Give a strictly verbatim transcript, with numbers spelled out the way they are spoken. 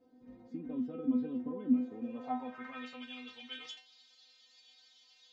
sin causar demasiados problemas, según nos han confirmado esta mañana los bomberos.